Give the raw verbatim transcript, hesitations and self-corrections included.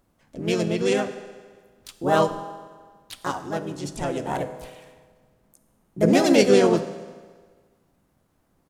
Mille Miglia? Well, oh, let me just tell you about it. The Mille Miglia was